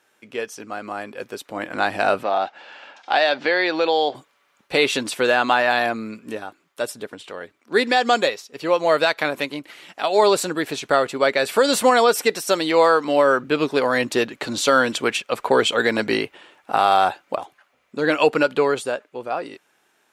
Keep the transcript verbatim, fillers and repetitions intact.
gets in my mind at this point, and I have uh, I have very little patience for them. I, I am, yeah, that's a different story. Read Mad Mondays if you want more of that kind of thinking, or listen to Brief History Power Two White Guys. For this morning, let's get to some of your more biblically oriented concerns, which of course are going to be, uh, well, they're going to open up doors that will value.